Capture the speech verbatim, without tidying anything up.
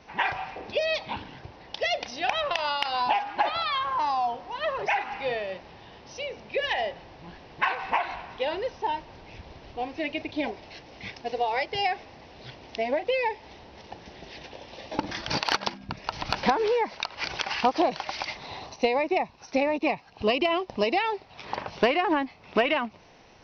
Yeah. Good job. Wow. Wow, she's good. She's good. Get on this side. Mama's going to get the camera. Put the ball right there. Stay right there. Come here. Okay. Stay right there. Stay right there. Lay down. Lay down. Lay down, hon. Lay down.